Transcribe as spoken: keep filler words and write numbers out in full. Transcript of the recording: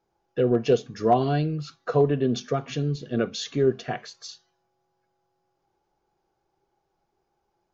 There were just drawings, coded instructions, and obscure texts.